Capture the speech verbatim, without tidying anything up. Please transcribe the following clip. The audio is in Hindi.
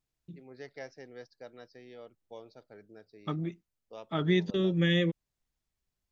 कि मुझे कैसे इन्वेस्ट करना चाहिए और कौन सा खरीदना चाहिए, अभी तो आप मेरे अभी को तो बता मैं दीजिए।